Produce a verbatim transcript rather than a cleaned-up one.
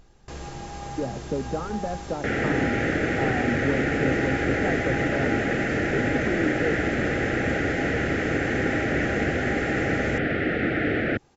Yeah, so Don Best dot com um, was, was the site, but um, basically